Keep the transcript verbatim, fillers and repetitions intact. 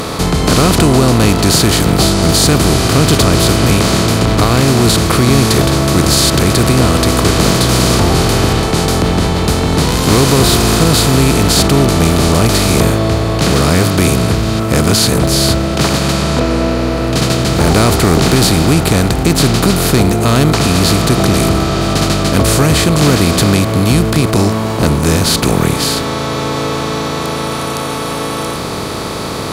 And after well-made decisions and several prototypes of me, I was created with state-of-the-art equipment. Robos personally installed me right here, where I have been ever since. And after a busy weekend, it's a good thing I'm easy to clean, and fresh and ready to meet new people and their stories.